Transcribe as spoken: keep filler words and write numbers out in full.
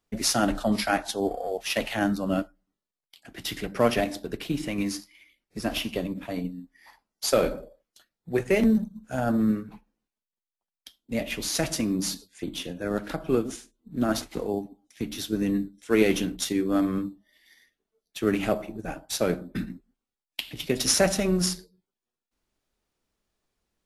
maybe sign a contract or, or shake hands on a, a particular project, but the key thing is is actually getting paid. So within um, the actual settings feature, there are a couple of nice little features within FreeAgent to um, to really help you with that. So if you go to settings,